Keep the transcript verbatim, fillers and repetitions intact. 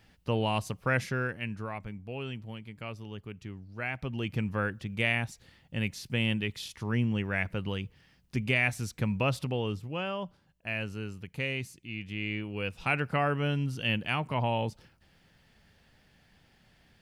The loss of pressure and dropping boiling point can cause the liquid to rapidly convert to gas and expand extremely rapidly. The gas is combustible as well, as is the case, for example with hydrocarbons and alcohols.